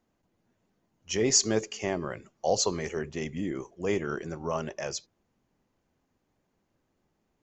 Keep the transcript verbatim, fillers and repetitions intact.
J. Smith Cameron also made her debut later in the run as